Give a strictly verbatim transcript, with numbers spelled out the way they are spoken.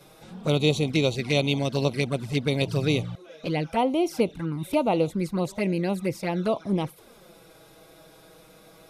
pues no tiene sentido, así que animo a todos que participen en estos días. El alcalde se pronunciaba en los mismos términos, deseando una